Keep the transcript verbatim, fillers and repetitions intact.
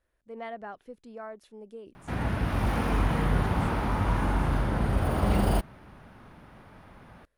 They met about fifty yards from the gates.